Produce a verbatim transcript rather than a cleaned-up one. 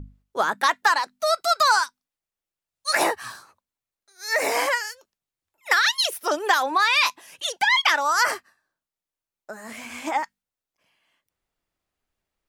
わかったらとっとと。何すんだお前、痛いだろ。